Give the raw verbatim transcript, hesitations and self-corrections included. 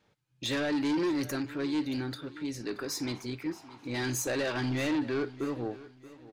Géraldine est employée d'une entreprise de cosmétiques et a un salaire annuel de euros.